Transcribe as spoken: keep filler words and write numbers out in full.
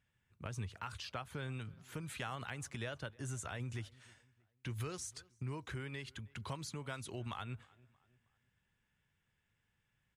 weiß nicht, acht Staffeln, fünf Jahren eins gelehrt hat, ist es eigentlich, du wirst nur König, du, du kommst nur ganz oben an.